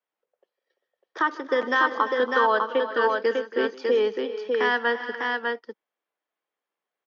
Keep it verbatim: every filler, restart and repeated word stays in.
Touch the knob of the door triggers the switches, however to